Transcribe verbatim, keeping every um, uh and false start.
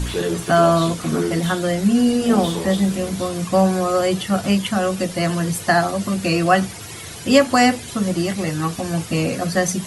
he estado como que alejando de mí, o te has sentido un poco incómodo, he hecho, he hecho algo que te haya molestado, porque igual ella puede sugerirle, ¿no? Como que, o sea, si